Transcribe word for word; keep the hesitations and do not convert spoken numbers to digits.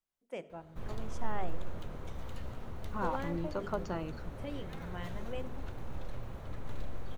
เจ็ดวันก็ไม่ใช่เพค่ะราะว่าอันนี้ก็ถ้าหญิงเข้าใจค่ะถ้าหญิงมานั่งเล่น